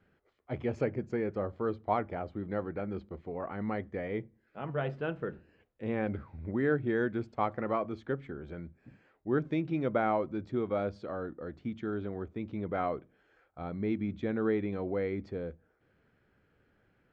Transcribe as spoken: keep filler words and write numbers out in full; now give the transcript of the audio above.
I guess I could say it's our first podcast. We've never done this before. I'm Mike Day. I'm Bryce Dunford. And we're here just talking about the scriptures. And we're thinking about, the two of us are, are teachers, and we're thinking about uh, maybe generating a way to